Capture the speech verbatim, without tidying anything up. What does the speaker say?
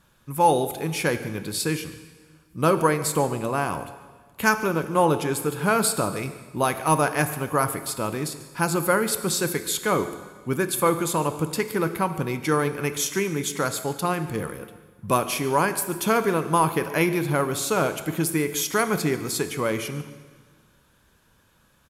involved in shaping a decision. No brainstorming allowed. Kaplan acknowledges that her study, like other ethnographic studies, has a very specific scope, with its focus on a particular company during an extremely stressful time period. But she writes the turbulent market aided her research because the extremity of the situation